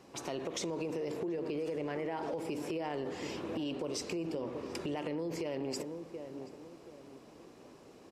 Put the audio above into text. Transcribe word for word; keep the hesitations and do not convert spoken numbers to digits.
Hasta el próximo quince de julio que llegue de manera oficial y por escrito la renuncia del Ministerio.